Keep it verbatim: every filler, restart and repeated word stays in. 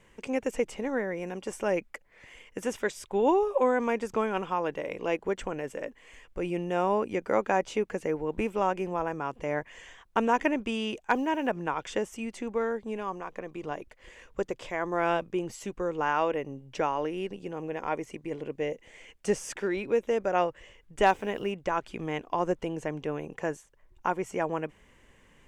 looking at this itinerary and I'm just like, is this for school or am I just going on holiday? Like, which one is it? But you know, your girl got you because I will be vlogging while I'm out there. I'm not going to be, I'm not an obnoxious YouTuber. You know, I'm not going to be like with the camera being super loud and jolly. You know, I'm going to obviously be a little bit discreet with it, but I'll definitely document all the things I'm doing because obviously I want to